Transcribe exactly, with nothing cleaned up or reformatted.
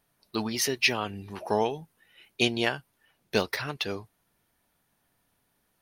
Louisa John Rohl, Enya Belcanto.